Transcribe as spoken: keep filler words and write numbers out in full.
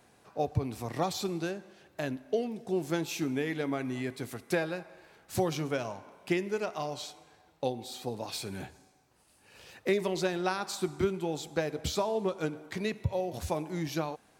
op een verrassende en onconventionele manier te vertellen voor zowel kinderen als ons volwassenen. Een van zijn laatste bundels bij de psalmen, Een knipoog van u zou